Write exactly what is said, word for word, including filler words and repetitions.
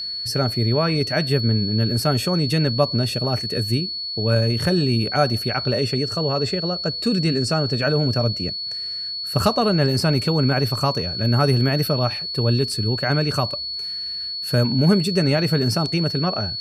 السلام في رواية يتعجب من أن الإنسان شلون يجنب بطنه الشغلات اللي تأذيه ويخلي عادي في عقله أي شيء يدخل، وهذا شيء قد تردي الإنسان وتجعله مترديا. فخطر أن الإنسان يكون معرفة خاطئة، لأن هذه المعرفة راح تولد سلوك عملي خاطئ. فمهم جدا أن يعرف الإنسان قيمة المرأة.